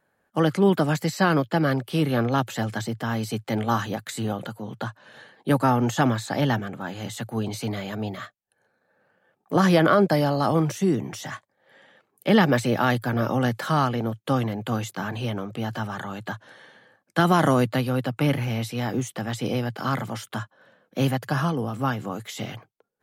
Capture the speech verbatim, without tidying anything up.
Olet luultavasti saanut tämän kirjan lapseltasi tai sitten lahjaksi joltakulta, joka on samassa elämänvaiheessa kuin sinä ja minä. Lahjan antajalla on syynsä. Elämäsi aikana olet haalinut toinen toistaan hienompia tavaroita, tavaroita, joita perheesi ja ystäväsi eivät arvosta, eivätkä halua vaivoikseen.